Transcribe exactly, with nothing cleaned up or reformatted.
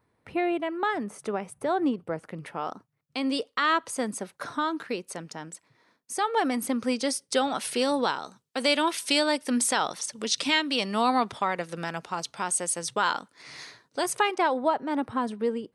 period and months, do I still need birth control? In the absence of concrete symptoms, some women simply just don't feel well, or they don't feel like themselves, which can be a normal part of the menopause process as well. Let's find out what menopause really